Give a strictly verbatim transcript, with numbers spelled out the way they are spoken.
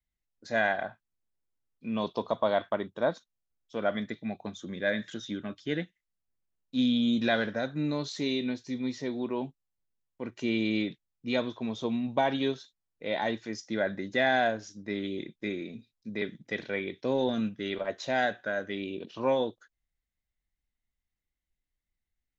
O sea, no toca pagar para entrar, solamente como consumir adentro si uno quiere. Y la verdad no sé, no estoy muy seguro porque, digamos, como son varios, eh, hay festival de jazz, de, de, de, de reggaetón, de bachata, de rock.